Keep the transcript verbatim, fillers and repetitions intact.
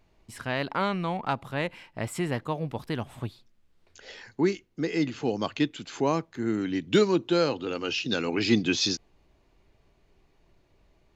Israël un an après euh, ces accords ont porté leurs fruits. Oui, mais il faut remarquer toutefois que les deux moteurs de la machine à l'origine de ces